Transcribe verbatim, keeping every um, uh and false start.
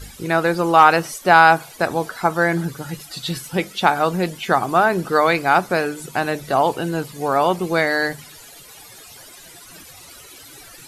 You know, there's a lot of stuff that we'll cover in regards to just like childhood trauma and growing up as an adult in this world where